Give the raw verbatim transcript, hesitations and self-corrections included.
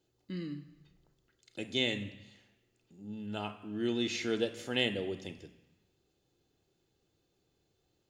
Mm. Again, not really sure that Fernando would think that